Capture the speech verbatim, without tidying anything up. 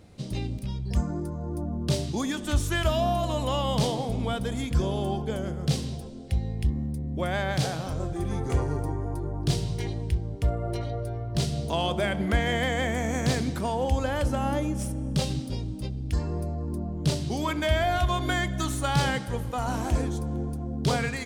who used to sit all alone. Where did he go, girl? Where did he go? Oh, that man cold as ice, who would never make the sacrifice. Where did he